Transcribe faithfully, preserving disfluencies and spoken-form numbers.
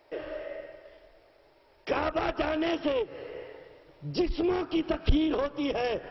काबा जाने से जिस्मों की तकहीर होती है,